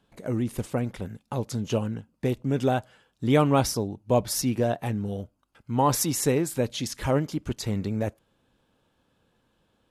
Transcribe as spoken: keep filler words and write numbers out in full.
Aretha Franklin, Elton John, Bette Midler, Leon Russell, Bob Seger, and more. Marcy says that she's currently pretending that